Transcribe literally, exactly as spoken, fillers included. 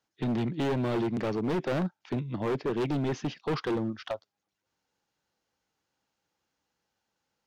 In dem ehemaligen Gasometer finden heute regelmäßig Ausstellungen statt.